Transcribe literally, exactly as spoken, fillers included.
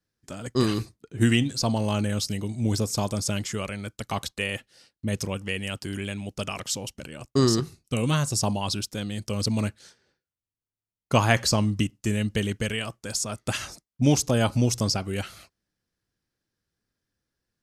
Eli mm. hyvin samanlainen, jos niinku muistat Satan Sanctuaryn, että kaksi D Metroidvania-tyylinen, mutta Dark Souls periaatteessa. Mm. Toi on vähän sitä samaa systeemiä. Toi on semmoinen kahdeksanbittinen peli periaatteessa, että musta ja mustan sävyjä.